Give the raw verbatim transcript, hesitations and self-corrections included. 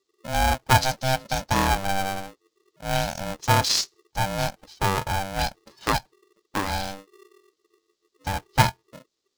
more positive style, reinforce the need for a red hot brain. The button